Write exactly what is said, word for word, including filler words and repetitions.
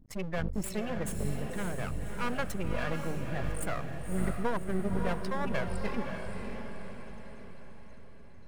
till den israeliska militären. Alla tre är i god hälsa. Enligt vapenvileavtalet ska ut